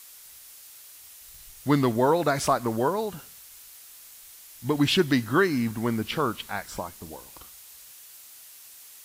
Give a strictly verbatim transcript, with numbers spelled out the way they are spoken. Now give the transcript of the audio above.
when the world acts like the world, but we should be grieved when the church acts like the world.